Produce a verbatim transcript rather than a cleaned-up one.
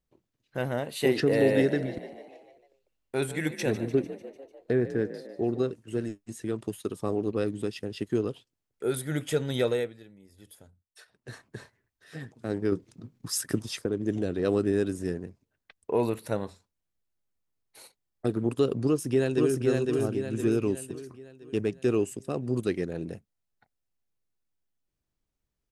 Hı hı, şey Foça'nın olduğu yere bir eee, Özgürlük ya Çadı. burada evet evet orada güzel Instagram postları falan orada bayağı güzel şeyler çekiyorlar. Özgürlük Çadı'nı yalayabilir miyiz lütfen? Kanka sıkıntı çıkarabilirler ya ama deneriz yani. Olur, tamam. Kanka burada burası genelde Burası böyle biraz da genelde böyle tarihi genelde böyle müzeler olsun. Yemekler olsun falan burada genelde.